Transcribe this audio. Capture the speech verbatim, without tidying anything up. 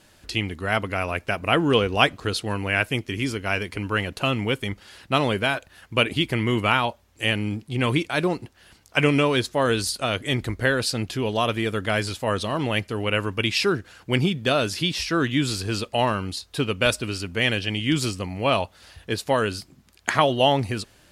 team to grab a guy like that. But I really like Chris Wormley. I think that he's a guy that can bring a ton with him. Not only that, but he can move out. And, you know, he I don't I don't know as far as uh, in comparison to a lot of the other guys as far as arm length or whatever, but he sure, when he does, he sure uses his arms to the best of his advantage, and he uses them well as far as how long his